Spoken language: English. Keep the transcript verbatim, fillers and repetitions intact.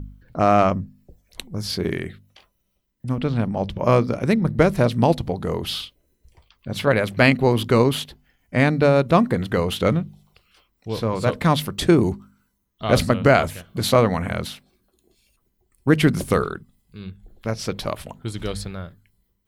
Um, let's see. No, it doesn't have multiple. Uh, I think Macbeth has multiple ghosts. That's right. It has Banquo's ghost and uh, Duncan's ghost, doesn't it? Well, so, so that counts for two. Uh, That's so, Macbeth. Okay. This other one has Richard the Third. Mm. That's the tough one. Who's the ghost in that?